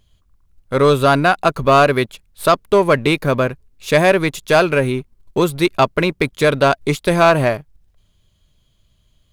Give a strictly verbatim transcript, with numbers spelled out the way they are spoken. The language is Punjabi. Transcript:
ਰੋਜ਼ਾਨਾ ਅਖ਼ਬਾਰ ਵਿਚ ਸਭ ਤੋਂ ਵੱਡੀ ਖ਼ਬਰ ਸ਼ਹਿਰ ਵਿਚ ਚੱਲ ਰਹੀ ਉਸ ਦੀ ਆਪਣੀ ਪਿਕਚਰ ਦਾ ਇਸ਼ਤਿਹਾਰ ਹੈ.